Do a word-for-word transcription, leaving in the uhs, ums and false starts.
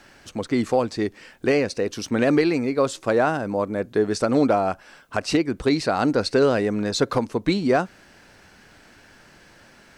Måske i forhold til lagerstatus, men er meldingen ikke også fra jer, Morten, at hvis der er nogen, der har tjekket priser andre steder, jamen så kom forbi jer?